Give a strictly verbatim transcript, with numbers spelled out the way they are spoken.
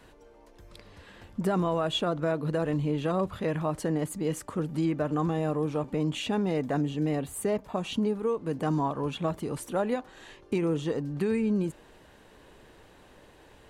دما و شاد به گهدارن هیجا و بخیر هاتن اس بی اس کردی برنامه روژا پنج شمه دمجمیر سه پاشنیو رو به دما روژلاتی استرالیا ای روژ دوی نیز